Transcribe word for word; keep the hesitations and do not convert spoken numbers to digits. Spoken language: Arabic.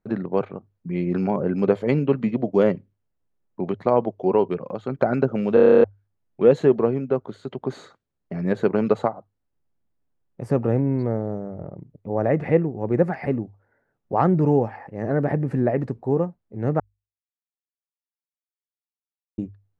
اللي بره بي- الم- المدافعين دول بيجيبوا جوان وبيطلعوا بالكوره وبيرقصوا. انت عندك المدافع، وياسر ابراهيم ده قصته قصه، يعني ياسر ابراهيم ده صعب. ياسر ابراهيم آه، هو لعيب حلو، هو بيدافع حلو وعنده روح. يعني انا بحب في لعيبه الكوره ان هو